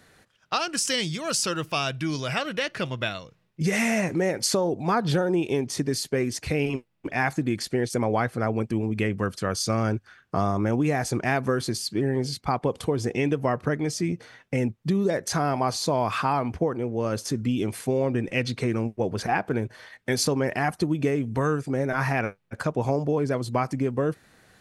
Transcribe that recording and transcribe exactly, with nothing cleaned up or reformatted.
I understand you're a certified doula. How did that come about? Yeah, man. So my journey into this space came after the experience that my wife and I went through when we gave birth to our son. Um, and we had some adverse experiences pop up towards the end of our pregnancy. And through that time, I saw how important it was to be informed and educated on what was happening. And so, man, after we gave birth, man, I had a, a couple homeboys that was about to give birth.